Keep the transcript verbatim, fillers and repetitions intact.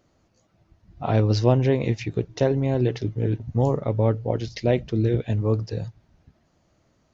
I was wondering if you could tell me a little more about what it's like to live and work there.